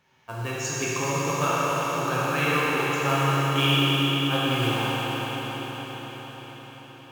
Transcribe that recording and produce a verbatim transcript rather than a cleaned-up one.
Andes de Córdoba, Bucarrero, Otlán y Aguilar.